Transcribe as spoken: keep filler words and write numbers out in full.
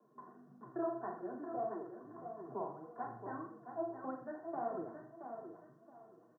Trocadilho de ideias, comunicação é coisa séria.